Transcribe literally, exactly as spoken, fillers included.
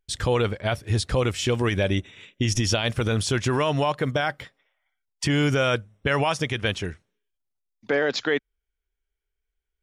his code of his code of chivalry that he he's designed for them. So Jerome, welcome back to the Bear Wozniak adventure. Bear, it's great